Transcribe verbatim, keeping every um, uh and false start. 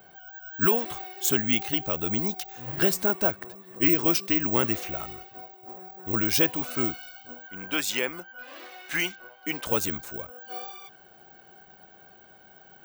L'autre, celui écrit par Dominique, reste intact et est rejeté loin des flammes. On le jette au feu une deuxième, puis une troisième fois.